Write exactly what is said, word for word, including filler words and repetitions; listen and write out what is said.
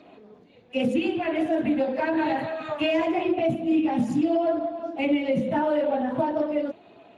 que sirvan esas videocámaras, que haya investigación en el estado de Guanajuato, que los